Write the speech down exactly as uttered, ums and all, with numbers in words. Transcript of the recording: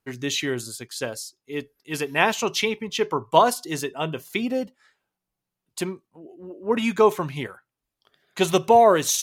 this year as a success? It is it national championship or bust? Is it undefeated? To where do you go from here? Because the bar is